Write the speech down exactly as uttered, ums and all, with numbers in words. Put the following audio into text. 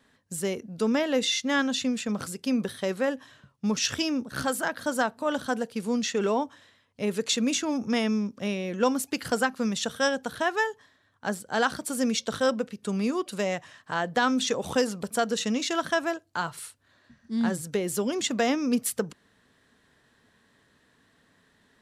זה דומה לשני אנשים שמחזיקים בחבל, מושכים חזק חזק, כל אחד לכיוון שלו, וכשמישהו מהם לא מספיק חזק ומשחרר את החבל, אז הלחץ הזה משתחרר בפתאומיות, והאדם שאוחז בצד השני של החבל, אף. Mm. אז באזורים שבהם מצטבר...